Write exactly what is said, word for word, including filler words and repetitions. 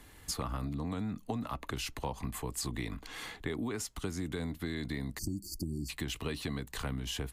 Verhandlungen unabgesprochen vorzugehen. Der U S-Präsident will den Krieg durch Gespräche mit Kreml-Chef